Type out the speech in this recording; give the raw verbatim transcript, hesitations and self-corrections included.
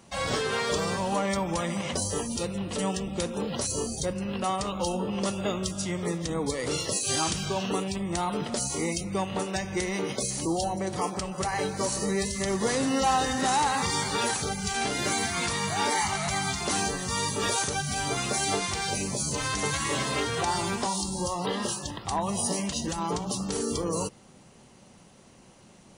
เอาเส้นฉลาม